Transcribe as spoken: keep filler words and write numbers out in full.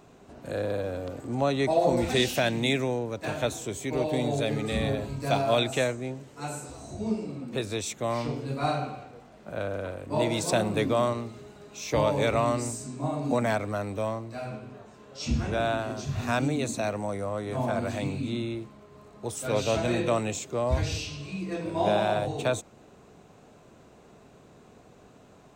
ما یک کمیته فنی رو و تخصصی رو تو این زمینه فعال کردیم. پزشکان، نویسندگان، شاعران، هنرمندان و همه سرمایه‌های فرهنگی، استادان دانشگاه و کسب